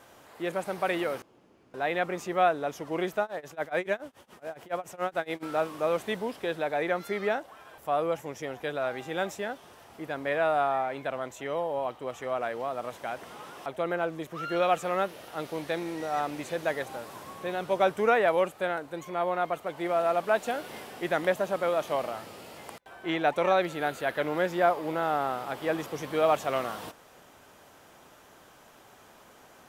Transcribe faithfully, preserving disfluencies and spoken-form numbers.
i és bastant perillós. L'eina principal del socorrista és la cadira. Aquí a Barcelona tenim de, de dos tipus, que és la cadira amfíbia, fa dues funcions, que és la de vigilància i també la d'intervenció o actuació a l'aigua, de rescat. Actualment al dispositiu de Barcelona en comptem amb disset d'aquestes. Tenen poca altura, llavors tens una bona perspectiva de la platja i també estàs a peu de sorra. I la torre de vigilància, que només hi ha una aquí al dispositiu de Barcelona.